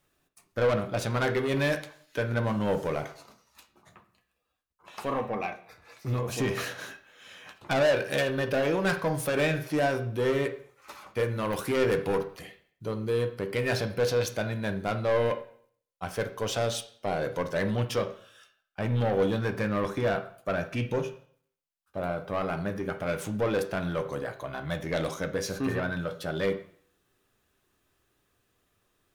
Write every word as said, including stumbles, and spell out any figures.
Pero bueno, la semana que viene tendremos nuevo polar. Forro polar. No, sí. A ver, eh, me tragué unas conferencias de tecnología y deporte, donde pequeñas empresas están intentando hacer cosas para deporte. Hay mucho, hay un mogollón de tecnología para equipos, para todas las métricas. Para el fútbol están locos ya, con las métricas, los G P S que uh-huh. llevan en los chalecos.